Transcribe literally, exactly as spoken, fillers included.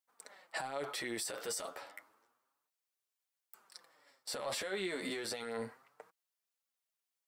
how to set this up. So I'll show you using